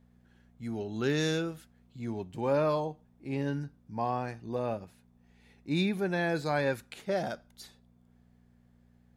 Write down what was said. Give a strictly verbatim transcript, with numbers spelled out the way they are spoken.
You will live, you will dwell in my love, even as I have kept